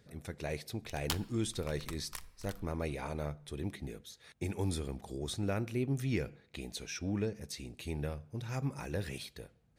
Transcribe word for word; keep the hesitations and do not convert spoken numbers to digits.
im Vergleich zum kleinen Österreich ist, sagt Mama Jana zu dem Knirps. In unserem großen Land leben wir, gehen zur Schule, erziehen Kinder und haben alle Rechte.